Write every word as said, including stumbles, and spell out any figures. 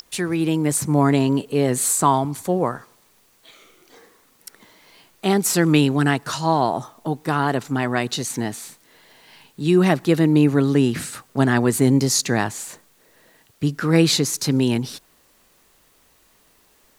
Scripture reading this morning is Psalm four. Answer me when I call, O God of my righteousness. You have given me relief when I was in distress. Be gracious to me and